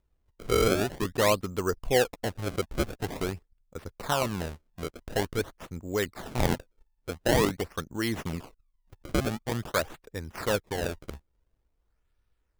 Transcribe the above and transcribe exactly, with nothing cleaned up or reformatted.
regarded the report of his episcopacy as a calumny that the Papists and Whigs had, for very different reasons, an interest in circulating.